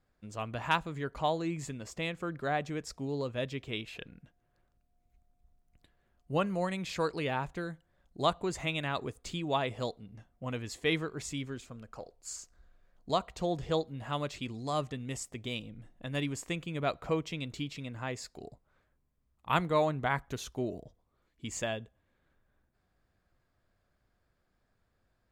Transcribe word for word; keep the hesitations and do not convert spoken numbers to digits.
on behalf of your colleagues in the Stanford Graduate School of Education. One morning shortly after, Luck was hanging out with T Y. Hilton, one of his favorite receivers from the Colts. Luck told Hilton how much he loved and missed the game, and that he was thinking about coaching and teaching in high school. "I'm going back to school," he said.